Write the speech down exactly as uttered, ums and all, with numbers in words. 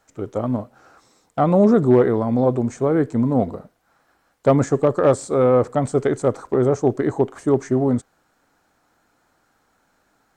что это оно, оно уже говорило о молодом человеке много. Там еще как раз в конце тридцатых произошел переход к всеобщей воинской